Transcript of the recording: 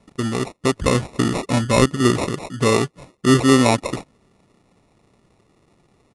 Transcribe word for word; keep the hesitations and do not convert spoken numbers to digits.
the most delicious and how delicious, though, is the nachos.